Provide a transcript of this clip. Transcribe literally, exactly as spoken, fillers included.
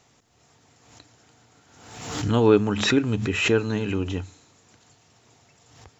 новые мультфильмы пещерные люди